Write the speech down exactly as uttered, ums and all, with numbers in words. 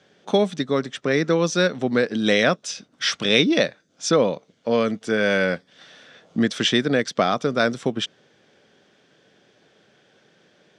Für die goldige Spraydose, wo man lernt, sprayen. So. Und äh, mit verschiedenen Experten und einer davon bist